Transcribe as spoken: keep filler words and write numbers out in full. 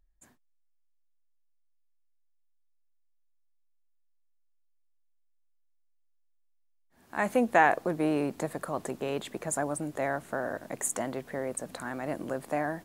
I think that would be difficult to gauge because I wasn't there for extended periods of time. I didn't live there.